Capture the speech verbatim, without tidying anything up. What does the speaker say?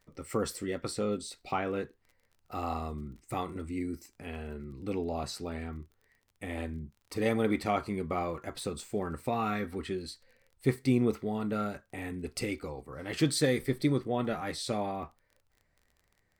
the first three episodes, Pilot, um, Fountain of Youth, and Little Lost Lamb. And today I'm going to be talking about episodes four and five, which is fifteen with Wanda and The Takeover. And I should say fifteen with Wanda I saw